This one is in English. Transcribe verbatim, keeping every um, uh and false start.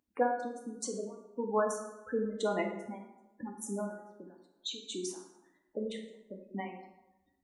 God takes me to the wonderful voice of Queen Madonna, whose name becomes synonymous with that of Choo Choo Song, the which was made.